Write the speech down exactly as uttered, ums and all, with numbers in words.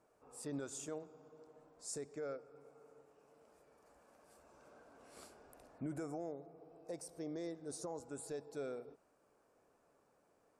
ces notions, c'est que nous devons exprimer le sens de cette